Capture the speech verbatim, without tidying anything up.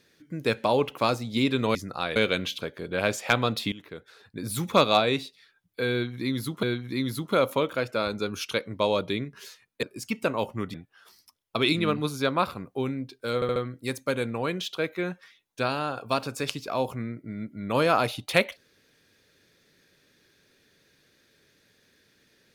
der baut quasi jede neue Season ein, neue Rennstrecke. Der heißt Hermann Thielke. Super reich, äh, irgendwie super, irgendwie super erfolgreich da in seinem Streckenbauer-Ding. Es gibt dann auch nur den. Aber irgendjemand mhm. muss es ja machen. Und ähm, jetzt bei der neuen Strecke, da war tatsächlich auch ein, ein neuer Architekt